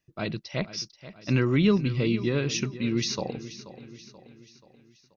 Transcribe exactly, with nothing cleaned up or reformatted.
by the text, and the real behavior should be resolved.